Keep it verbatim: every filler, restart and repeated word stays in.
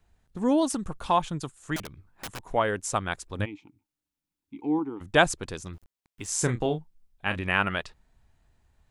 The rules and precautions of freedom have required some explanation. The order of despotism is simple and inanimate.